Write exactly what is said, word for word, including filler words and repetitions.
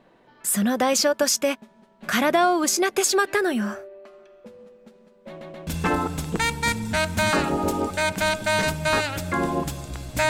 その代償として体を失ってしまったのよ。